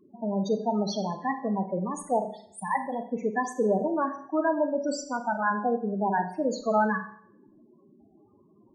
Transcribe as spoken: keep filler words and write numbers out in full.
menganjurkan masyarakat memakai masker saat beraktivitas di luar rumah guna memutus mata rantai penyebaran virus corona.